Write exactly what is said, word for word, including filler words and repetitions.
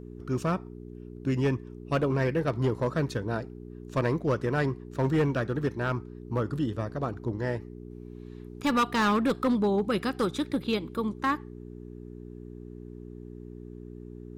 tư pháp. Tuy nhiên, hoạt động này đang gặp nhiều khó khăn trở ngại. Phản ánh của Tiến Anh, phóng viên Đài Tiếng nói Việt Nam, mời quý vị và các bạn cùng nghe. Theo báo cáo được công bố bởi các tổ chức thực hiện công tác